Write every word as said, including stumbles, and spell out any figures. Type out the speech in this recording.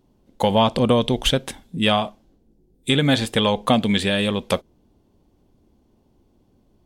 kovat odotukset ja ilmeisesti loukkaantumisia ei ollut